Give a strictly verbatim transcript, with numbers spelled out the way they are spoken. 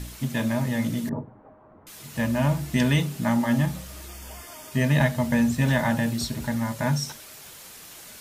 Ini channel yang ini grup. Channel, pilih namanya, pilih icon pensil yang ada di sudukan atas.